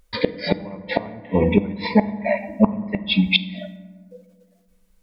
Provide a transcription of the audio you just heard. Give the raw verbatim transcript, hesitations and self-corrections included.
someone trying to enjoy a snack, no intention.